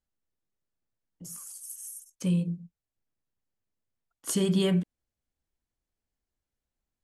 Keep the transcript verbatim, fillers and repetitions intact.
Se- Seria